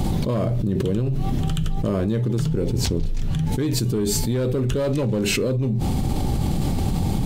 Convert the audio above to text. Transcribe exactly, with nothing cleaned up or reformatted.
А, не понял. А, некуда спрятаться. Вот. Видите, то есть я только одно большое, одну